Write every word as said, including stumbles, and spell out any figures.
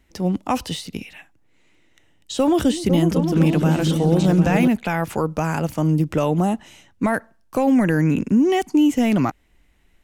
om af te studeren. Sommige studenten op de middelbare school zijn bijna klaar voor het behalen van een diploma, maar komen er niet, net niet helemaal.